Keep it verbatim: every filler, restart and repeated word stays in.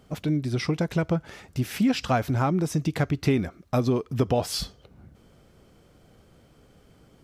auf den, diese Schulterklappe, die vier Streifen haben, das sind die Kapitäne, also The Boss.